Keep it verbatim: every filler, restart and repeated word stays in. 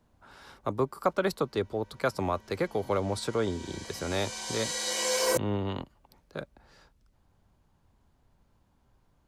まあ、ブックカタリストっていうポッドキャストもあって、結構これ面白いんですよね。で、うん。で